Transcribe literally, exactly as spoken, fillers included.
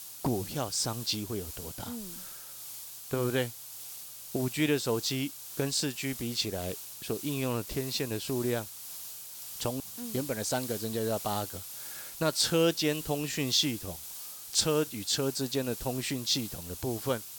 股票商机会有多大，嗯、对不对？五 G 的手机跟四 G 比起来，所应用的天线的数量，从原本的三个增加到八个。那车间通讯系统，车与车之间的通讯系统的部分，